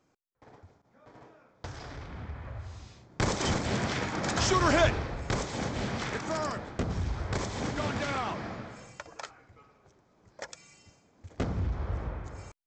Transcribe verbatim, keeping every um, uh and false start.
Shooter hit! Confirmed! Gone down!